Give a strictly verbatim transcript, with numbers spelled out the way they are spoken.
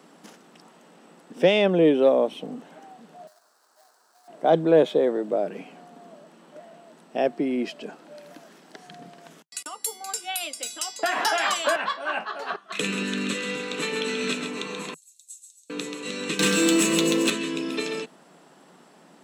Family is awesome. God bless everybody. Happy Easter.